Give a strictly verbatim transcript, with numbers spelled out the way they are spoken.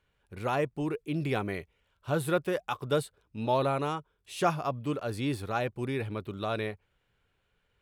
رائے پور انڈیا میں حضرت اقدس مولانا شاہ عبدالعزیز رائے پوریؒ نے